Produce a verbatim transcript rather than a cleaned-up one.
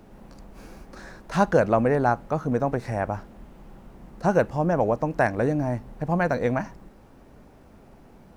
ถ้าเกิดเราไม่ได้รักก็คือไม่ต้องไปแคร์ปะถ้าเกิดพ่อแม่บอกว่าต้องแต่งแล้วยังไงให้พ่อแม่แต่งเองไหม